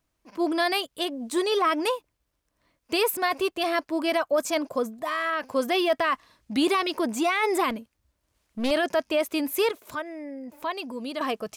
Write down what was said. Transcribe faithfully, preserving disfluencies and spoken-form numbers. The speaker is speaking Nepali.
पुग्न नै एक जुनी लाग्ने? त्यसमाथि त्यहाँ पुगेर ओछ्यान खोज्दाखोज्दै यता बिरामीको ज्यान जाने! मेरो त त्यस दिन शिर फनफनी घुमिरहेको थियो।